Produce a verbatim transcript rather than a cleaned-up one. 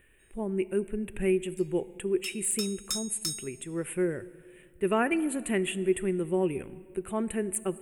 upon the opened page of the book to which he seemed constantly to refer, dividing his attention between the volume, the contents of